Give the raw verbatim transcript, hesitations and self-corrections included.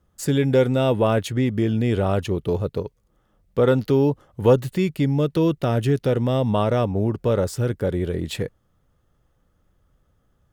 સિલિન્ડરના વાજબી બિલની રાહ જોતો હતો, પરંતુ વધતી કિંમતો તાજેતરમાં મારા મૂડ પર અસર કરી રહી છે.